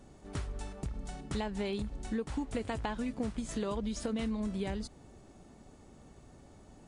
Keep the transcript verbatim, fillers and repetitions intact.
La veille, le couple est apparu complice lors du sommet mondial